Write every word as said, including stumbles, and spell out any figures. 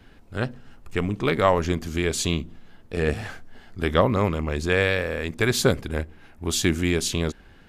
né? Porque é muito legal a gente ver assim, é, legal não, né? Mas é interessante, né? Você vê assim... As